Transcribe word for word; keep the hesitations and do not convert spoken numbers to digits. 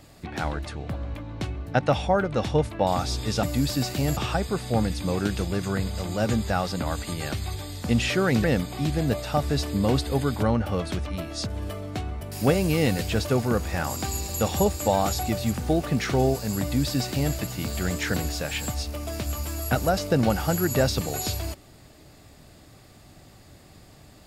power tool. At the heart of the Hoof Boss is Deuce's hand high-performance motor delivering eleven thousand R P M, ensuring trim even the toughest, most overgrown hooves with ease. Weighing in at just over a pound, the Hoof Boss gives you full control and reduces hand fatigue during trimming sessions. At less than one hundred decibels,